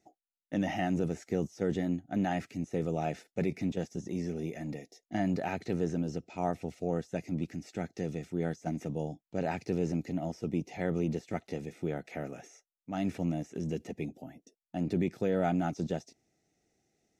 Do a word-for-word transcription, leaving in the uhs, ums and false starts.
In the hands of a skilled surgeon, a knife can save a life, but it can just as easily end it. And activism is a powerful force that can be constructive if we are sensible, but activism can also be terribly destructive if we are careless. Mindfulness is the tipping point. And to be clear, I'm not suggesting